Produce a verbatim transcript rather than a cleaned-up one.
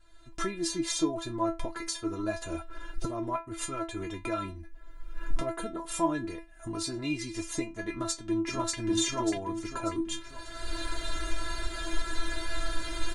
Previously sought in my pockets for the letter that I might refer to it again, but I could not find it, and was uneasy to think that it must have been dropped in the drawer of the coat.